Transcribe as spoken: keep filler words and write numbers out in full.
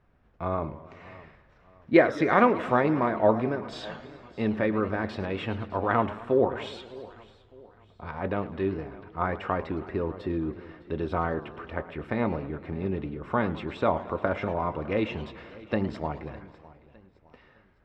Um, yeah, see, I don't frame my arguments in favor of vaccination around force. I don't do that. I try to appeal to the desire to protect your family, your community, your friends, yourself, professional obligations, things like that.